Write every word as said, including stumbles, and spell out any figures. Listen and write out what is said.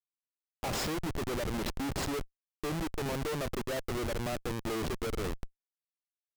A seguito dell'armistizio, egli comandò una brigata dell'armata inglese del re.